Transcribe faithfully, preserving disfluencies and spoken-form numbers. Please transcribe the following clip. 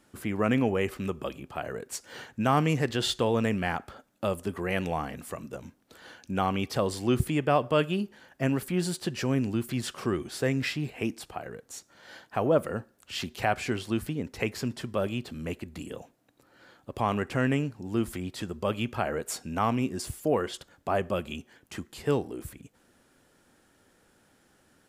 Luffy running away from the buggy pirates. Nami had just stolen a map of the Grand Line from them. Nami tells Luffy about Buggy and refuses to join Luffy's crew, saying she hates pirates. However, she captures Luffy and takes him to Buggy to make a deal. Upon returning Luffy to the Buggy pirates, Nami is forced by Buggy to kill Luffy.